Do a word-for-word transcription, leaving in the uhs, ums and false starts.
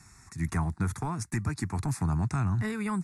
C'est du quarante-neuf trois, ce débat qui est pourtant fondamental. Hein. Et oui, on